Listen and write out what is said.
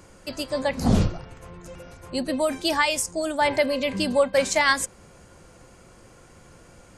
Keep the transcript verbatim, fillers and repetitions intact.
समिति का गठन होगा। यूपी बोर्ड की हाई स्कूल व इंटरमीडिएट की बोर्ड परीक्षाएं